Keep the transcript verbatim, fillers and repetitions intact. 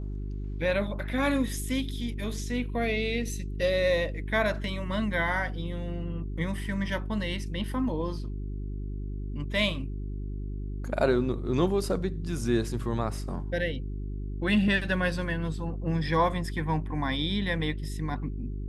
Battle... Cara, eu sei que eu sei qual é esse. É, cara, tem um mangá em um, em um filme japonês bem famoso. Não tem? Cara, eu, não- eu não vou saber dizer essa informação. Peraí. O enredo é mais ou menos um- uns jovens que vão para uma ilha, meio que se ma-